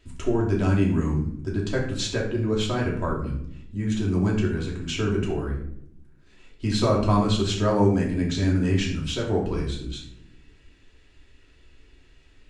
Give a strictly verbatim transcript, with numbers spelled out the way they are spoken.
Toward the dining room, the detective stepped into a side apartment used in the winter as a conservatory. He saw Thomas Ostrello make an examination of several places.